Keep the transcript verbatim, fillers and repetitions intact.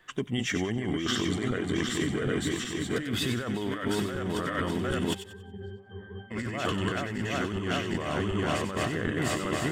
чтоб ничего не вышло, вздыхает Алексей Борисович. Ты всегда был враг своему родному небу. Ничего не желал, не желал, не